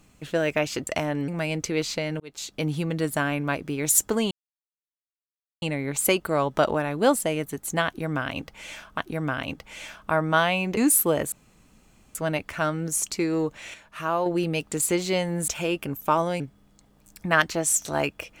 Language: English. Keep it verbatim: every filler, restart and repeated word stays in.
I feel like I should end my intuition, which in human design might be your spleen or your sacral, but what I will say is it's not your mind. Not your mind. Our mind is useless when it comes to how we make decisions, take and following, not just like